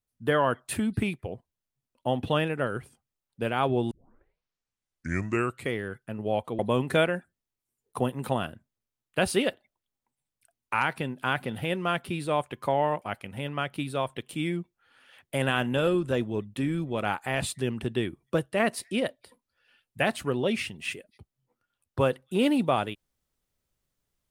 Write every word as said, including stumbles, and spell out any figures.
there are two people on planet Earth that I will in their care and walk a bone cutter, Quentin Klein. That's it. I can I can hand my keys off to Carl. I can hand my keys off to Q, and I know they will do what I ask them to do. But that's it. That's relationship. But anybody